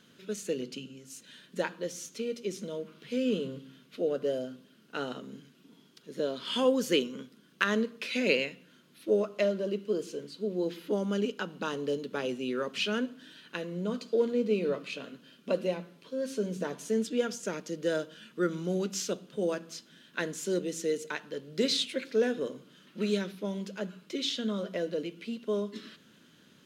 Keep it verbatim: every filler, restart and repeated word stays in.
facilities that the state is now paying for the, um, the housing and care for elderly persons who were formerly abandoned by the eruption. And not only the eruption, but there are persons that, since we have started the remote support and services at the district level, we have found additional elderly people